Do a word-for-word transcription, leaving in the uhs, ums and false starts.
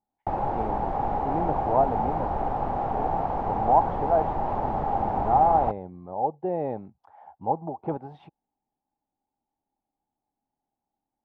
אם היא מכורה למין, במוח שלה יש תמונה מאוד מאוד מורכבת, איזושהי